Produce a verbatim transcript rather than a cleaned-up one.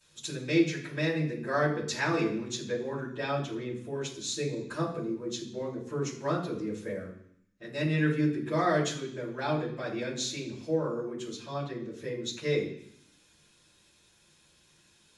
to the major commanding the Guard Battalion, which had been ordered down to reinforce the single company which had borne the first brunt of the affair, and then interviewed the guards who had been routed by the unseen horror which was haunting the famous cave.